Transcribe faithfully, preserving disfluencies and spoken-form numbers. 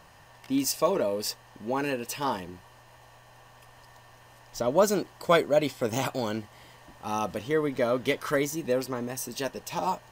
these photos one at a time. So I wasn't quite ready for that one, uh, but here we go. Get crazy. There's my message at the top.